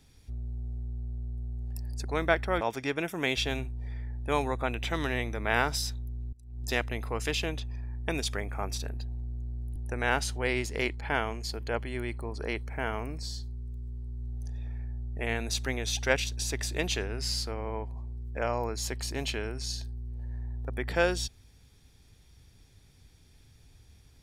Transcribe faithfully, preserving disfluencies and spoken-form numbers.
So going back to our, all the given information, then we'll work on determining the mass, dampening coefficient, and the spring constant. The mass weighs eight pounds, so W equals eight pounds. And the spring is stretched six inches, so L is six inches. But because